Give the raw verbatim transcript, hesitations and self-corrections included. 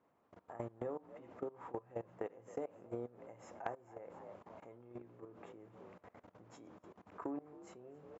I know people who have the exact name as Isaac Henry Burkill, Jit Koon Ch'ng,